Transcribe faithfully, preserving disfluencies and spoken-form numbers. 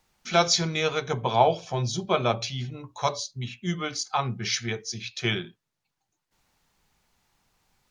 Inflationärer Gebrauch von Superlativen kotzt mich übelst an, beschwert sich Till.